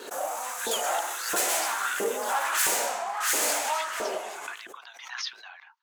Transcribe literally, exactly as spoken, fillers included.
L'économie nationale.